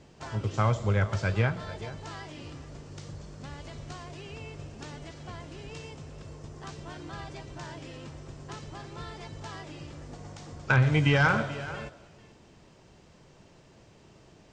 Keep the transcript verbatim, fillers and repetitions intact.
Untuk saus boleh apa saja. Nah, ini dia